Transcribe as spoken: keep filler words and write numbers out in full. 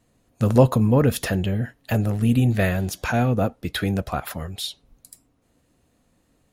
The locomotive tender and the leading vans piled up between the platforms.